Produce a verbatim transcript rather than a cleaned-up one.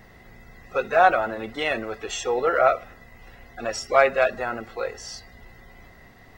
Put that on, and again with the shoulder up, and I slide that down in place.